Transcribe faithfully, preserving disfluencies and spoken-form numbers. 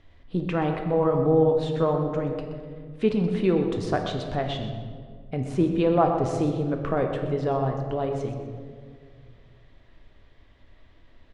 He drank more and more strong drink, fitting fuel to such his passion, and Sepia liked to see him approach with his eyes blazing.